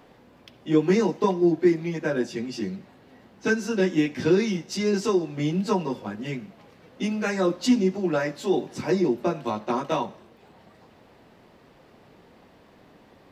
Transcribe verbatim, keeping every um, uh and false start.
有没有动物被虐待的情形？甚至呢，也可以接受民众的反应，应该要进一步来做，才有办法达到